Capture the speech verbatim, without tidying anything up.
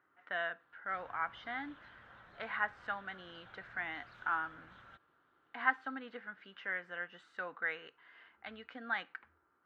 the Pro option, it has so many different um it has so many different features that are just so great, and you can like